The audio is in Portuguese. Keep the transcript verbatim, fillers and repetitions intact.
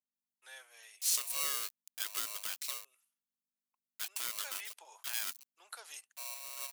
Né, velho? Nunca vi, pô. Nunca vi.